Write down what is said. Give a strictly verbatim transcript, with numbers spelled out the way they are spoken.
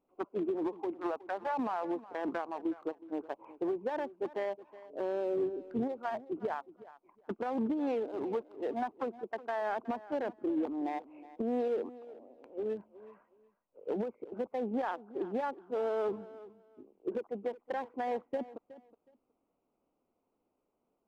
Такий день виходила програма «Русская драма высшего смеха». І ось зараз це е, книга «Я». Справді, вот настолько такая атмосфера приємна. І е, ось гэта як, як е, гэта бесстрашная сцэпка.